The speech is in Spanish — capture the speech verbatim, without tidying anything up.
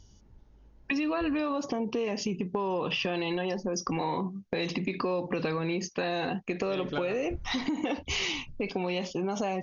Pues igual veo bastante así tipo shonen, ¿no? Ya sabes, como el típico protagonista que todo Sí, lo claro. puede. Y como ya sé, no sabes